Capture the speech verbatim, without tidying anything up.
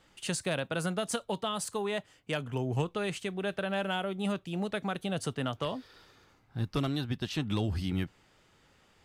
české reprezentace. Otázkou je, jak dlouho to ještě bude trenér národního týmu, tak Martine, co ty na to? Je to na mě zbytečně dlouhý. Mě